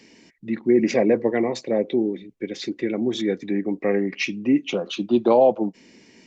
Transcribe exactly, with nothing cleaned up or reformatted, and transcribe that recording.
di quelli, sai, all'epoca nostra tu per sentire la musica ti devi comprare il C D, cioè il C D dopo,